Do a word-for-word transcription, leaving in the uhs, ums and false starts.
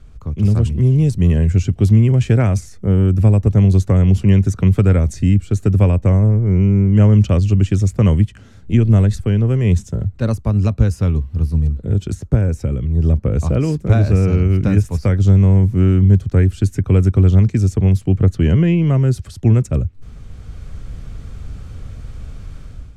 No właśnie, nie, nie zmieniają się szybko. Zmieniła się raz. Dwa lata temu zostałem usunięty z Konfederacji. Przez te dwa lata miałem czas, żeby się zastanowić i odnaleźć swoje nowe miejsce. Teraz pan dla P S L u, rozumiem. Czy z P S L-em, nie dla P S L u. A, Także jest sposób. tak, że no, my tutaj wszyscy koledzy, koleżanki ze sobą współpracujemy i mamy wspólne cele.